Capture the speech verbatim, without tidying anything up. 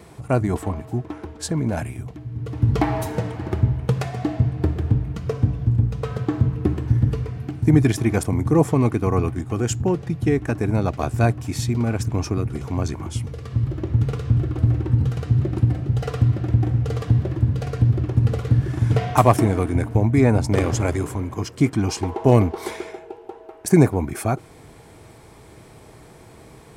ραδιοφωνικού σεμινάριου. Δημήτρης Τρίκας στο μικρόφωνο και το ρόλο του οικοδεσπότη και Κατερίνα Λαπαδάκη σήμερα στην κονσόλα του ήχου μαζί μας. Από αυτήν εδώ την εκπομπή, ένας νέος ραδιοφωνικός κύκλος λοιπόν στην εκπομπή ΦΑΚ.